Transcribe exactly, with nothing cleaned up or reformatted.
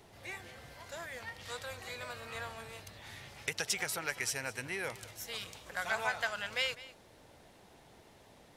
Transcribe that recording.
Bien, todo bien, todo tranquilo, me atendieron muy bien. ¿Estas chicas son las que se han atendido? Sí, pero acá falta con el médico.